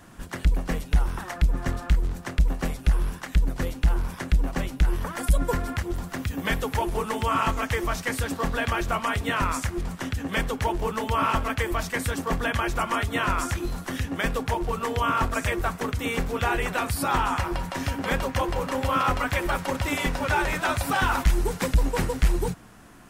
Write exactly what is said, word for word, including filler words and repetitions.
Mete o copo no ar pra quem faz esquecer os problemas da manhã. Mete o copo no ar pra quem faz esquecer os problemas da manhã. Mete o copo no ar pra quem tá a curtir, pular e dançar. Mete o copo no ar pra quem tá a curtir, pular e dançar.